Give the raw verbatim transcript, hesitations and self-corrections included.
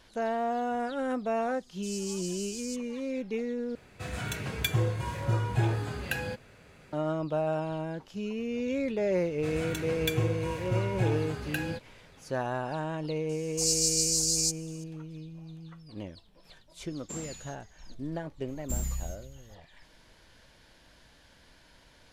Sambakidu, Sambakilele Sale. Nè, chương ngọc quý kha năng tiếng đây mà thở.